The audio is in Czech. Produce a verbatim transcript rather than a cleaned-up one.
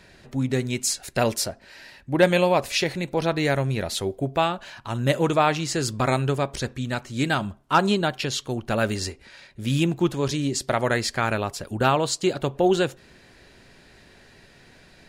Půjde nic v telce. Bude milovat všechny pořady Jaromíra Soukupa a neodváží se z Barrandova přepínat jinam, ani na Českou televizi. Výjimku tvoří zpravodajská relace Události, a to pouze v